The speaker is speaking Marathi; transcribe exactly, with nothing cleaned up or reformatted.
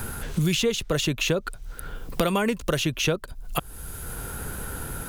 विशेष प्रशिक्षक, प्रमाणित प्रशिक्षक